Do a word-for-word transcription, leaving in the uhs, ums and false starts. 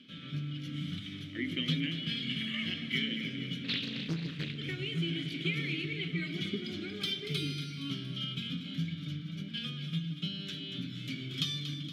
Are you filming that? Good. Look how easy it is to carry, even if you're a musky little girl like me.